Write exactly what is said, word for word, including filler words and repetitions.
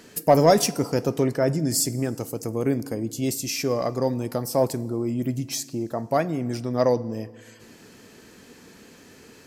В подвальчиках это только один из сегментов этого рынка, ведь есть еще огромные консалтинговые юридические компании международные.